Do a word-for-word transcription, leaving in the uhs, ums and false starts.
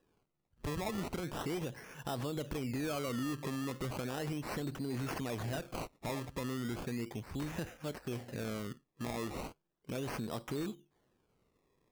Por mais estranho que seja, a Wanda aprendeu a Loli como uma personagem, sendo que não existe mais rap, algo que também me deixou meio confuso, pode ser, é, mas, mas assim, ok.